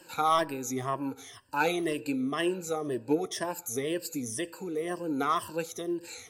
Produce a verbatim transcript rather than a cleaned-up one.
Tage. Sie haben eine gemeinsame Botschaft. Selbst die säkulären Nachrichten